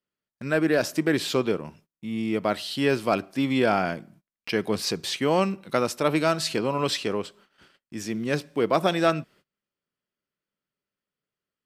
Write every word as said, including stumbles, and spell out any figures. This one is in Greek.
να επηρεαστεί περισσότερο. Οι επαρχίες Βαλτίβια και Κονσεψιόν καταστράφηκαν σχεδόν ολοσχερός. Οι ζημιές που επάθαν ήταν